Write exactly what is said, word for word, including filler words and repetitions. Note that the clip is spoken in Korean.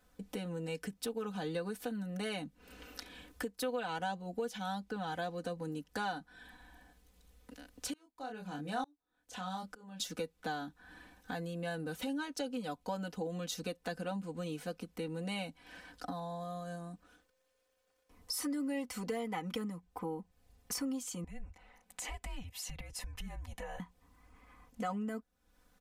때문에 그쪽으로 가려고 했었는데 그쪽을 알아보고 장학금 알아보다 보니까 체육과를 가면 장학금을 주겠다. 아니면 뭐 생활적인 여건을 도움을 주겠다. 그런 부분이 있었기 때문에 어... 수능을 두 달 남겨놓고 송희 씨는 체대 입시를 준비합니다. 넉넉